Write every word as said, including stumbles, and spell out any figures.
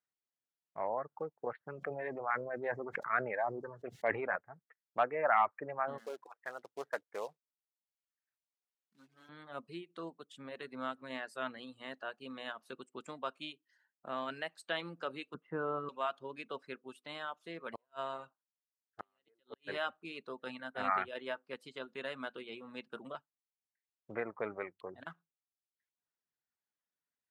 और कोई क्वेश्चन तो मेरे दिमाग में अभी ऐसा कुछ आ नहीं रहा, अभी तो मैं सिर्फ़ पढ़ ही रहा था। बाकी अगर आपके दिमाग में कोई क्वेश्चन है तो पूछ सकते हो। उहुँ, अभी तो कुछ मेरे दिमाग में ऐसा नहीं है ताकि मैं आपसे कुछ पूछूँ। बाकी अ, नेक्स्ट टाइम कभी कुछ बात होगी तो फिर पूछते हैं आपसे। बढ़िया तैयारी चल बिल्कुल, रही है बिल्कुल। आपकी, तो कहीं न कहीं हाँ। तैयारी आपकी अच्छी चलती रहे, मैं तो यही उम्मीद करूँगा। बिल्कुल, बिल्कुल। है ना?